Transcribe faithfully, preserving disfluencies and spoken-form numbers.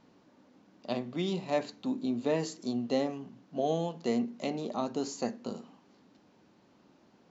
and we have to invest in them more than any other sector